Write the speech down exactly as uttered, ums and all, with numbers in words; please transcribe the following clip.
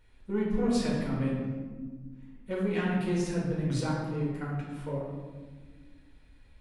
The reports had come in. Every anarchist had been exactly accounted for.